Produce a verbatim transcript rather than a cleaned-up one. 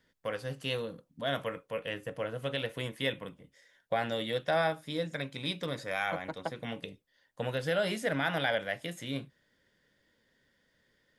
Por eso es que, bueno, por, por, este, por eso fue que le fui infiel, porque cuando yo estaba fiel, tranquilito, me sedaba. Entonces, como que, como que se lo hice, hermano, la verdad es que sí.